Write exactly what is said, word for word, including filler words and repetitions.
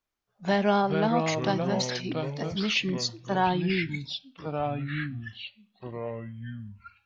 There are there large are diversity large of definitions that are used. That are used. That are used.